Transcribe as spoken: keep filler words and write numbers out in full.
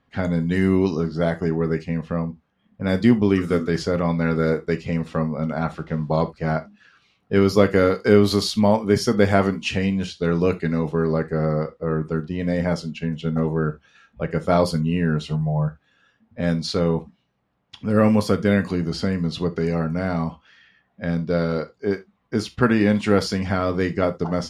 kind of knew exactly where they came from. And I do believe that they said on there that they came from an African bobcat. It was like a, it was a small, they said they haven't changed their look in over like a, or their D N A hasn't changed in over like a thousand years or more. And so they're almost identically the same as what they are now. And uh, it, it's pretty interesting how they got domesticated.